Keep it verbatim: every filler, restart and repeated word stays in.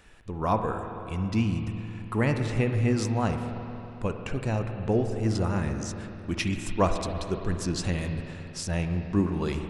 The robber, indeed, granted him his life, but took out both his eyes, which he thrust into the prince's hand, saying brutally,